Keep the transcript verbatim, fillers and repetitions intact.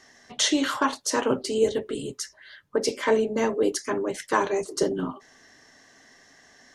Tri chwarter o dir y byd wedi cael ei newid gan weithgaredd dynol.